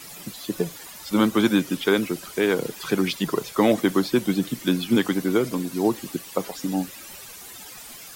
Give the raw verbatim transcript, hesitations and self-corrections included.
une société, ça doit même poser des, des challenges très, euh, très logistiques. Ouais. C'est comment on fait bosser deux équipes les unes à côté des autres dans des bureaux qui n'étaient pas forcément